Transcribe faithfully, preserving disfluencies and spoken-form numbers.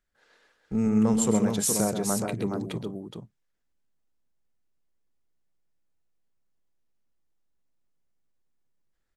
non solo necessario, ma anche dovuto.